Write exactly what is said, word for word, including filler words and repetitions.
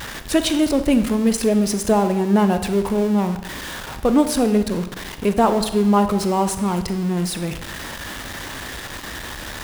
Such a little thing for Mister and Missus Darling and Nana to recall now, but not so little, if that was to be Michael's last night in the nursery.